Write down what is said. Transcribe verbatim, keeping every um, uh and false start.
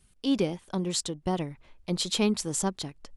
Edith understood better, and she changed the subject.